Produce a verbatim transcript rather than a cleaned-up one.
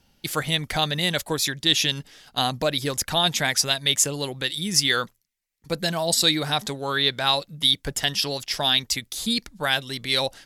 for him coming in. Of course, you're dishing uh, Buddy Hield's contract, so that makes it a little bit easier. But then also you have to worry about the potential of trying to keep Bradley Beal